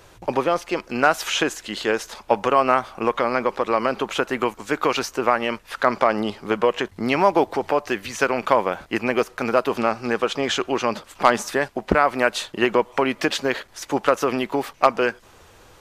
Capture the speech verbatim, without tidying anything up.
Obowiązkiem nas wszystkich jest obrona lokalnego parlamentu przed jego wykorzystywaniem w kampanii wyborczej. Nie mogą kłopoty wizerunkowe jednego z kandydatów na najważniejszy urząd w państwie uprawniać jego politycznych współpracowników, aby